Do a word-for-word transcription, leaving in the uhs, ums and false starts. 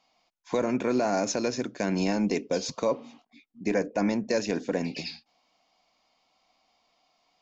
Fueron trasladadas a la cercanía de Pskov, directamente hacia el frente.